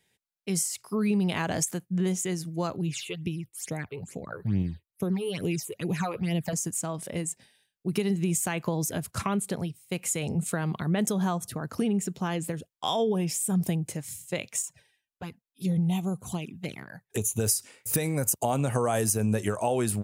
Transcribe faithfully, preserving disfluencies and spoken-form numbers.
is screaming at us that this is what we should be strapping for. Mm. For me, at least, how it manifests itself is we get into these cycles of constantly fixing, from our mental health to our cleaning supplies. There's always something to fix, but you're never quite there. It's this thing that's on the horizon that you're always